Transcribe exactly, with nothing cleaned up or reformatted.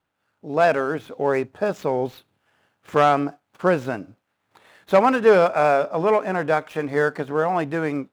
letters or epistles from prison. So I want to do a, a little introduction here because we're only doing